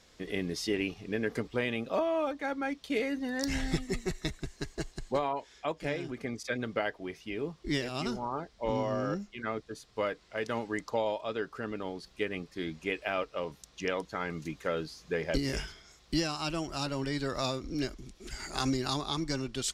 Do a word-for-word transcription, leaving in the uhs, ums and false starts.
in the city, and then they're complaining, oh, I got my kids. Well, okay, yeah. we can send them back with you yeah. if you want, or, mm-hmm. you know, just, but I don't recall other criminals getting to get out of jail time because they have yeah. kids. Yeah, I don't. I don't either. Uh, no, I mean, I'm, I'm going to discuss